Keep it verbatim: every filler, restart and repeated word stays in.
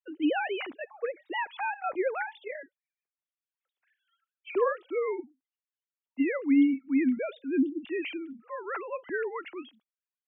of the audience a quick snapshot of your last year? Sure, so, yeah, we, we invested in the Jason rental up here, which was